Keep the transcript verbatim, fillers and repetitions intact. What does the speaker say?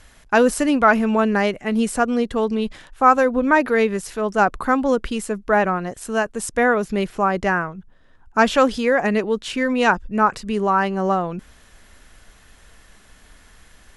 I was sitting by him one night, and he suddenly told me, "Father, when my grave is filled up, crumble a piece of bread on it, so that the sparrows may fly down. I shall hear, and it will cheer me up not to be lying alone."